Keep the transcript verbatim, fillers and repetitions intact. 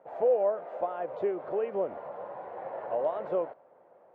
four, five two Cleveland. Alonso